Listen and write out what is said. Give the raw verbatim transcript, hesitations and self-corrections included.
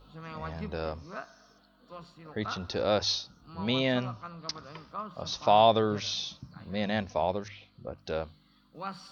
and uh, preaching to us men, us fathers, men and fathers, but uh,